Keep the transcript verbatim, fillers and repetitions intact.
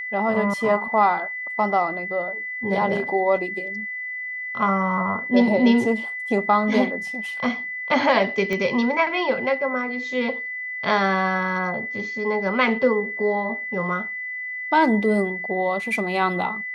然后就切哦，块儿放到那个压力那个锅里边。哦，你对，其你实挺方便的，其实。哎，对对对，你们那边有那个吗？就是呃，就是那个慢炖锅有吗？慢炖锅是什么样的？